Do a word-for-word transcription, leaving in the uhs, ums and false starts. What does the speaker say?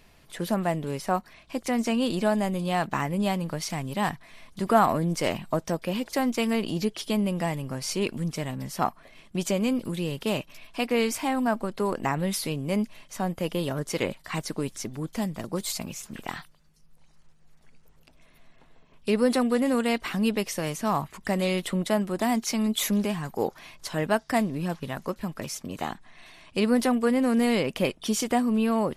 조선반도에서 핵전쟁이 일어나느냐 마느냐 하는 것이 아니라 누가 언제 어떻게 핵전쟁을 일으키겠는가 하는 것이 문제라면서 미제는 우리에게 핵을 사용하고도 남을 수 있는 선택의 여지를 가지고 있지 못한다고 주장했습니다. 일본 정부는 올해 방위백서에서 북한을 종전보다 한층 중대하고 절박한 위협이라고 평가했습니다. 일본 정부는 오늘 기시다 후미오